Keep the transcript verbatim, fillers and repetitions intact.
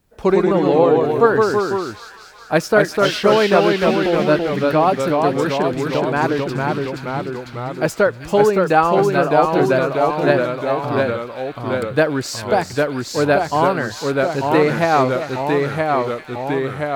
putting, putting the Lord, Lord first. first. I start, I start showing other people, people that the, the gods, gods that they worship don't matter, don't matter, don't matter, don't matter. I start pulling I start down pulling that altar, that altar, that that that that respect, that respect, or that honor, or that they have, that they have, that they have.